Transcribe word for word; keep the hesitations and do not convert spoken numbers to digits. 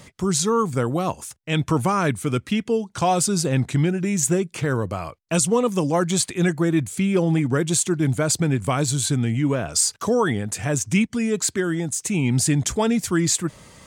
preserve their wealth, and provide for the people, causes, and communities they care about. As one of the largest integrated fee-only registered investment advisors in the U S, Corient has deeply experienced teams in twenty-three strategic